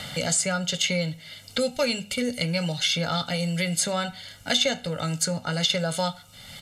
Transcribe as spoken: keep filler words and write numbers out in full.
Asiam chachin two point til enge mohshia a in rin chuan a hriat tur ang chu ala shelava